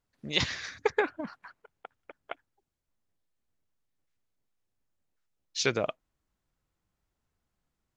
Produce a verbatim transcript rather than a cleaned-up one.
你是的，